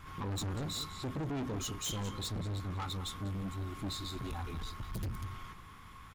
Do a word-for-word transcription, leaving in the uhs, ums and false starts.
Aleshores, què ha produït el subsòl que serveix de base als fonaments d'edificis i viaris?